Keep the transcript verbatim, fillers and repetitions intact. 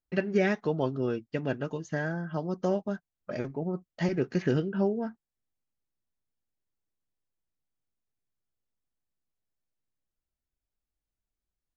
đánh giá của mọi người cho mình nó cũng sẽ không có tốt á, và em cũng không thấy được cái sự hứng thú á.